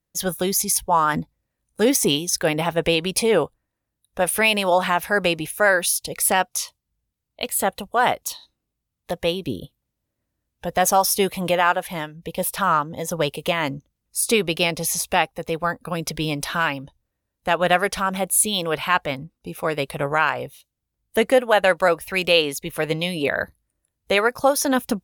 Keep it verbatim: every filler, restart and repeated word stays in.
with Lucy Swan. Lucy's going to have a baby too. But Franny will have her baby first, except... Except what? The baby. But that's all Stu can get out of him because Tom is awake again. Stu began to suspect that they weren't going to be in time, that whatever Tom had seen would happen before they could arrive. The good weather broke three days before the new year. They were close enough to